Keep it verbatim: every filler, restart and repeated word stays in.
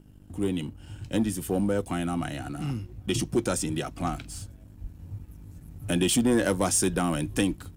Ukrainian and this is for Mayana. They should put us in their plans. And they shouldn't ever sit down and think